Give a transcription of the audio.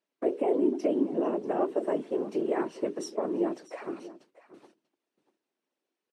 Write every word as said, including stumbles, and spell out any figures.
Mae gen i deimlad fel fyddai hi'n deall heb esboniad call.